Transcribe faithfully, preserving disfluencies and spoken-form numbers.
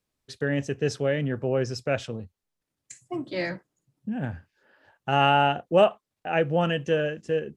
experience it this way, and your boys especially. Thank you. Yeah. Uh, well, I wanted to, to